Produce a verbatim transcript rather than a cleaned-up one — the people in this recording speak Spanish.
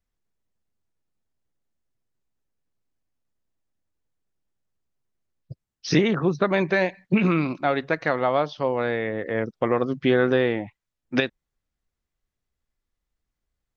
Sí, justamente ahorita que hablabas sobre el color de piel de, de